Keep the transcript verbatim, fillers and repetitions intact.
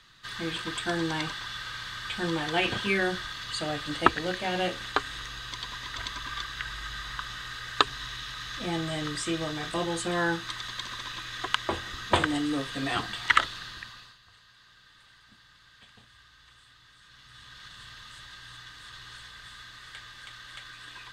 I usually turn my turn my light here so I can take a look at it and then see where my bubbles are and then move them out.